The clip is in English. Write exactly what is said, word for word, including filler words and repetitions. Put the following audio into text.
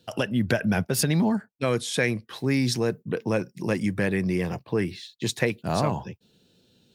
not letting you bet Memphis anymore? No, it's saying, please let let let you bet Indiana. Please just take oh. something.